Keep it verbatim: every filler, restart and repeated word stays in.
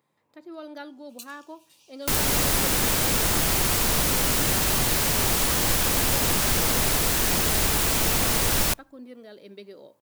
tatiwol ngal goobu haako e ngal takkondirgal e mbege o